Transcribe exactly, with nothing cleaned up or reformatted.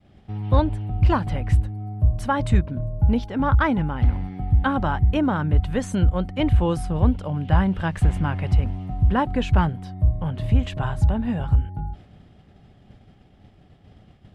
Und Klartext. Zwei Typen, nicht immer eine Meinung, aber immer mit Wissen und Infos rund um dein Praxismarketing. Bleib gespannt und viel Spaß beim Hören.